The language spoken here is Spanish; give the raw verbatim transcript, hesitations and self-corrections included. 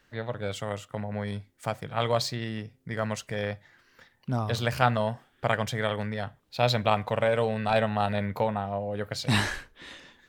Porque eso es como muy fácil. Algo así, digamos que no. es lejano para conseguir algún día. ¿Sabes? En plan, correr un Ironman en Kona o yo qué sé.